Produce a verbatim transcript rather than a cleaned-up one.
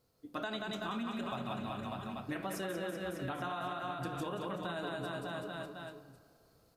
पता नहीं पता नहीं काम ही नहीं कर पाता। मेरे पास डाटा जब जरूरत पड़ता है